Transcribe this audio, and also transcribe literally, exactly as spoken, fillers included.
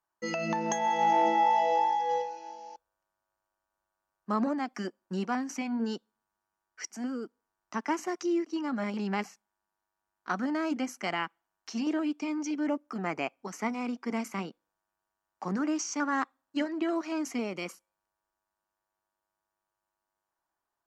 まもなくにばん線に普通高崎行きが参ります。危ないですから黄色い点字ブロックまでお下がりください。この列車はよん両編成です。